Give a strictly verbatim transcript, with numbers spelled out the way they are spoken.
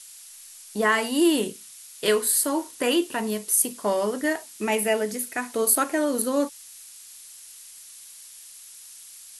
E aí eu soltei para minha psicóloga, mas ela descartou, só que ela usou